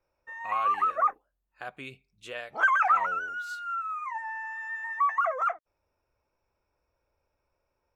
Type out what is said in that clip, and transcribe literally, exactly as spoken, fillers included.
Audio. Happy Jack Howells.